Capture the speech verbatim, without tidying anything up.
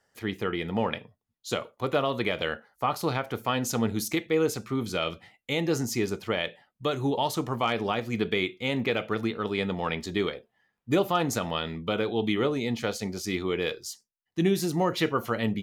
three thirty in the morning. So, put that all together, Fox will have to find someone who Skip Bayless approves of and doesn't see as a threat, but who also provide lively debate and get up really early in the morning to do it. They'll find someone, but it will be really interesting to see who it is. The news is more chipper for N B